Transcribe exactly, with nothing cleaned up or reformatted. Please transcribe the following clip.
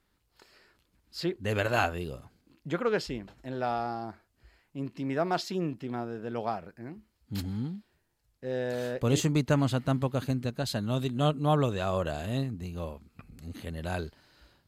Sí. De verdad, digo. Yo creo que sí. En la intimidad más íntima de, del hogar, ¿eh? Uh-huh. Eh, Por eso y... invitamos a tan poca gente a casa. No, no, no hablo de ahora, ¿eh? Digo, en general.